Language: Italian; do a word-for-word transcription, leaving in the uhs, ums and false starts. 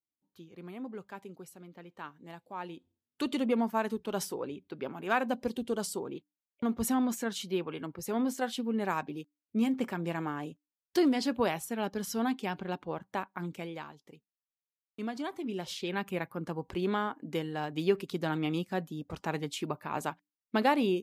tutti rimaniamo bloccati in questa mentalità nella quale tutti dobbiamo fare tutto da soli, dobbiamo arrivare dappertutto da soli, non possiamo mostrarci deboli, non possiamo mostrarci vulnerabili, niente cambierà mai. Tu invece puoi essere la persona che apre la porta anche agli altri. Immaginatevi la scena che raccontavo prima del, di io che chiedo alla mia amica di portare del cibo a casa. Magari